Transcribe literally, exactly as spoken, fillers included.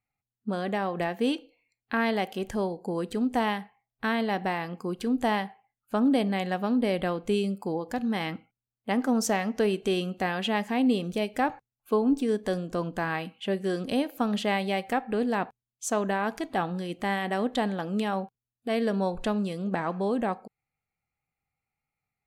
Mở đầu đã viết, ai là kẻ thù của chúng ta, ai là bạn của chúng ta. Vấn đề này là vấn đề đầu tiên của cách mạng. Đảng Cộng sản tùy tiện tạo ra khái niệm giai cấp vốn chưa từng tồn tại, rồi gượng ép phân ra giai cấp đối lập, sau đó kích động người ta đấu tranh lẫn nhau. Đây là một trong những bạo bối đoạt